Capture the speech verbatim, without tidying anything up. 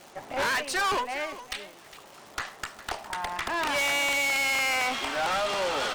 ¡Achú! ¡Yeah! ¡Cuidado!